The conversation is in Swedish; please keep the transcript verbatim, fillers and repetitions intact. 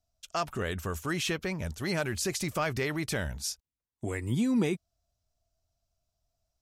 Upgrade for free shipping and three sixty-five day returns. When you make